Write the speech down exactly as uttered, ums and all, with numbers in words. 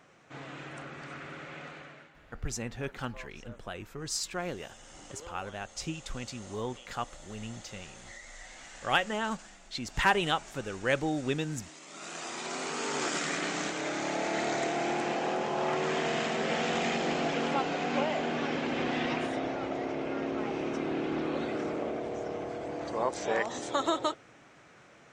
Represent her country and play for Australia as part of our T twenty World Cup winning team. Right now, she's padding up for the Rebel Women's twelve six.